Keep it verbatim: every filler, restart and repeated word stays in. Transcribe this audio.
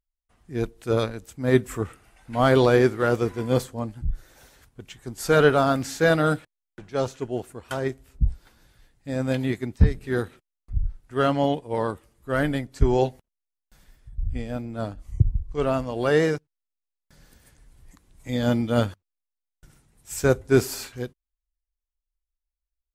It uh, it's made for my lathe rather than this one, but you can set it on center, adjustable for height, and then you can take your Dremel or grinding tool and uh, put on the lathe and uh, set this at